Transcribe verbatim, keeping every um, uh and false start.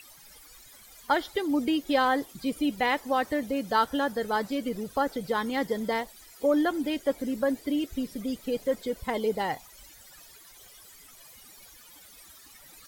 अष्टमुडी कयाल, जिसी बैकवाटर दे दाखला दरवाजे दे रूपा च जानेआ जंदा ऐ, कोल्लम दे तकरीबन त्रीह् फीसदी खेतर च फैले दा ऐ।